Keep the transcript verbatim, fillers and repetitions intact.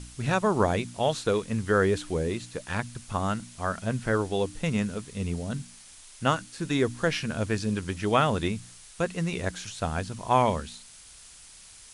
We have a right also in various ways to act upon our unfavorable opinion of anyone, not to the oppression of his individuality, but in the exercise of ours.